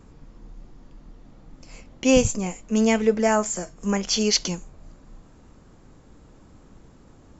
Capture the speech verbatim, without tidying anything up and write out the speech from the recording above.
песня меня влюблялся в мальчишки